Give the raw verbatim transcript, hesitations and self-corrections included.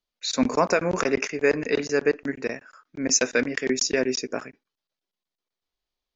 Son grand amour est l'écrivaine Elizabeth Mulder, mais sa famille réussit à les séparer.